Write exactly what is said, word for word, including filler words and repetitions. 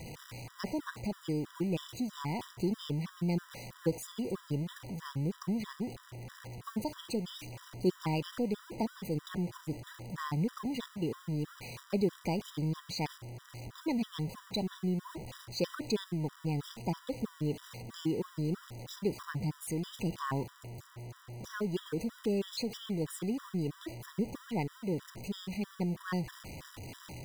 Có tham dự buổi lễ khán giả kỷ niệm hai năm được sĩ ưu nhiệm nước Ấn Rãnh. Trong phát chân, hiện tại có đến tám mươi phần trăm khu vực và nước Ấn Rãnh địa nhiệt đã được cải thiện sạch. Năm hai nghìn không trăm hai mươi mốt sẽ có trên một nghìn hecta đất nông nghiệp bị ô nhiễm được hoàn thành xử lý cải tạo. Theo dữ liệu thống kê, sau khi luật xử lý ô nhiễm nước Ấn Rãnh được thực thi hai năm qua,